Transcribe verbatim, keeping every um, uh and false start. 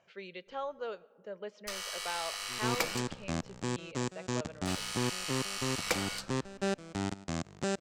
for you to tell the, the listeners about how you came to be in a sex, love, and romance.